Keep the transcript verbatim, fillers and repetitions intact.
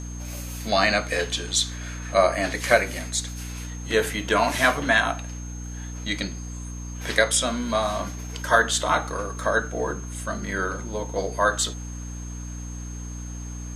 line up edges uh, and to cut against. If you don't have a mat, you can pick up some uh, cardstock or cardboard from your local art supply.